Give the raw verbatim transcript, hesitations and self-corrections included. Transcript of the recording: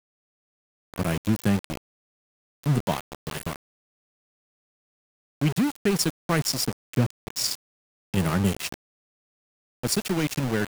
but I do thank you from the bottom of my heart. We do face a crisis of justice in our nation, a situation where